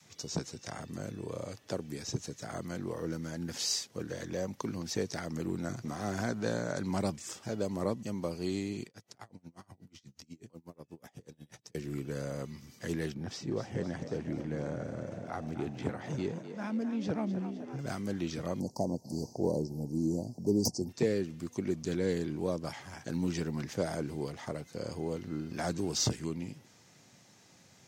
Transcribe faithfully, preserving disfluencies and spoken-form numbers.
ستتعامل والتربية ستتعامل وعلماء النفس والإعلام كلهم سيتعاملون مع هذا المرض. هذا مرض ينبغي التعامل معه بجدية، والمرض أحيانا يحتاج إلى علاج نفسي وأحيانا يحتاج إلى عملية جراحية. هذا عمل إجرامي، هذا عمل إجرامي قامت به قوى أجنبية بالاستنتاج بكل الدلائل الواضحة المجرم الفاعل هو الحركة هو العدو الصهيوني.